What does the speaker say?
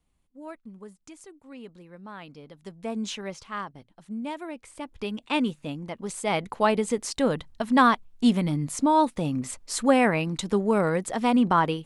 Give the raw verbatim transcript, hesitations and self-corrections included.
Wharton was disagreeably reminded of the venturist habit of never accepting anything that was said quite as it stood, of not, even in small things, swearing to the words of anybody.